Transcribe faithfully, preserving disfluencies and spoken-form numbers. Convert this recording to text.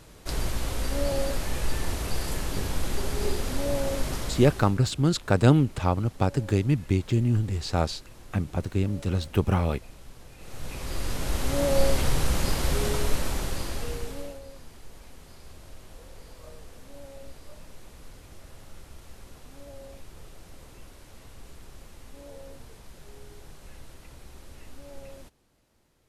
سیاہ کمرس منز قدم تھاونہٕ پتہٕ گٔیۍ مےٚ بے چینی ہُند احساس۔ امہ پتہٕ گٔیم دلس دُبراے۔